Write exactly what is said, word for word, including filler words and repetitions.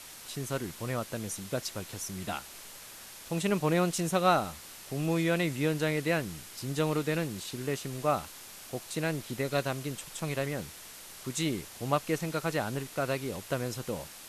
친서를 보내왔다면서 이같이 밝혔습니다. 통신은 보내온 친서가 국무위원회 위원장에 대한 진정으로 되는 신뢰심과 곡진한 기대가 담긴 초청이라면 굳이 고맙게 생각하지 않을 까닭이 없다면서도